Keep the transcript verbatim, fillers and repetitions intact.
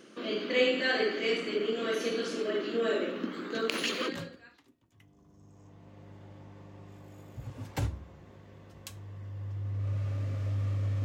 el treinta de tres de mil novecientos cincuenta y nueve.